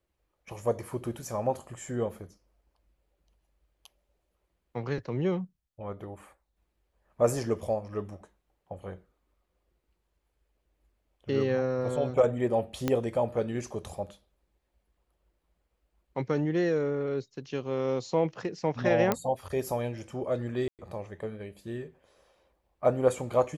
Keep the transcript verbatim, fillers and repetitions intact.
Genre, je vois des photos et tout, c'est vraiment un truc luxueux en fait. En vrai, tant mieux, hein. Ouais, de ouf. Vas-y, je le prends, je le book. En vrai. Je le Et book. De toute façon, on euh, peut annuler dans le pire des cas, on peut annuler jusqu'au trente. on peut annuler, euh, c'est-à-dire euh, sans, pré- sans frais, Non, rien? sans frais, sans rien du tout. Annuler. Attends, je vais quand même vérifier. Annulation gratuite.